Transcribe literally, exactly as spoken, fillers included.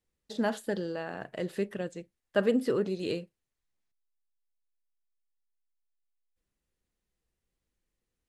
نفس ال- الفكرة دي. طب انتي قولي لي ايه؟